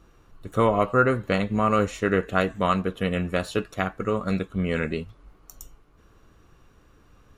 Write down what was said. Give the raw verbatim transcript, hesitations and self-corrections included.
The cooperative bank model assured a tight bond between invested capital and the community.